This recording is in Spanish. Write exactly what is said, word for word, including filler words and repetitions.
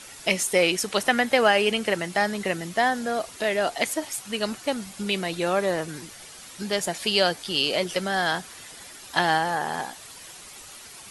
Este, y supuestamente va a ir incrementando, incrementando, pero ese es, digamos que mi mayor em, desafío aquí, el tema ah,